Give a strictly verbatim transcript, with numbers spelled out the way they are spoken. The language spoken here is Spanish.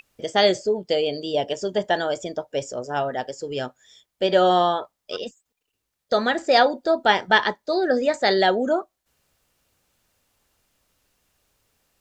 Te sale el subte hoy en día, que el subte está a novecientos pesos ahora que subió. Pero es tomarse auto, pa- va a todos los días al laburo.